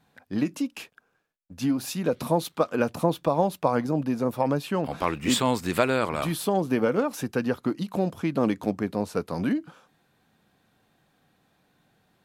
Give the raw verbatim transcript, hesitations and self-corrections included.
l'éthique dit aussi la, transpa- la transparence, par exemple, des informations. On parle du Et sens des valeurs, là. Du sens des valeurs, c'est-à-dire que, y compris dans les compétences attendues,